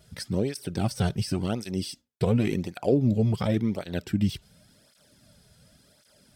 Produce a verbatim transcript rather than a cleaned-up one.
nichts Neues. Du darfst halt nicht so wahnsinnig dolle in den Augen rumreiben, weil natürlich